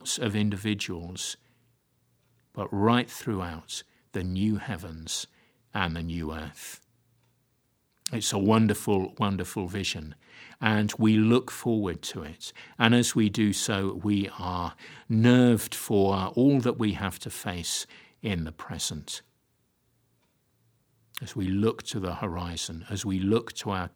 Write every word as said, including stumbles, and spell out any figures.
of individuals, but right throughout the new heavens and the new earth. It's a wonderful, wonderful vision, and we look forward to it. And as we do so, we are nerved for all that we have to face in the present. As we look to the horizon, as we look to our